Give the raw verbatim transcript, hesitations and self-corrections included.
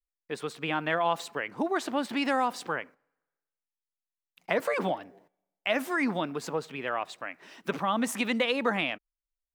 It was supposed to be on their offspring. Who were supposed to be their offspring? Everyone. Everyone was supposed to be their offspring. The promise given to Abraham.